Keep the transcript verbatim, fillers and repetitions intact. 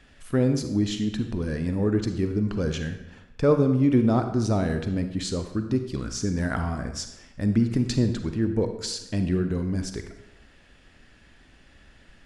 Friends wish you to play in order to give them pleasure. Tell them you do not desire to make yourself ridiculous in their eyes, and be content with your books and your domestic